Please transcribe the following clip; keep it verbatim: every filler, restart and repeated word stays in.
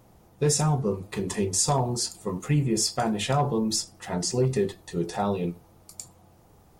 This album contains songs from previous Spanish albums translated to Italian.